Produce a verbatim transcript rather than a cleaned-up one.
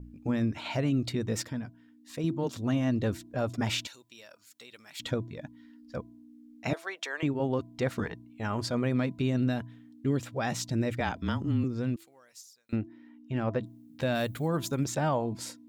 when heading to this kind of fabled land of, of Meshtopia, of data Meshtopia. So every journey will look different. You know, somebody might be in the northwest and they've got mountains and forests, and, you know, the, the dwarves themselves